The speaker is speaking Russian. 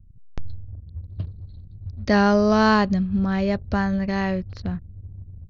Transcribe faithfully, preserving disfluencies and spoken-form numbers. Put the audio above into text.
Да ладно, моя понравится.